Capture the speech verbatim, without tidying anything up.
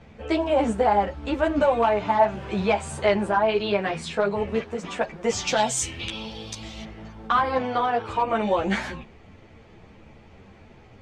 The thing is that even though I have, yes, anxiety and I struggled with this distress, I am not a common one.